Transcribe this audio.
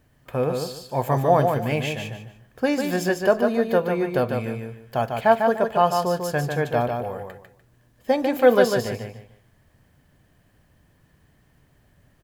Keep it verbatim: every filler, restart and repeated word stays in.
posts, or for more information, please visit w w w dot catholic apostolate center dot org. Thank you for listening.